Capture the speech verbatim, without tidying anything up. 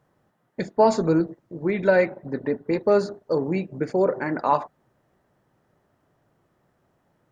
If possible, we'd like the papers a week before and after.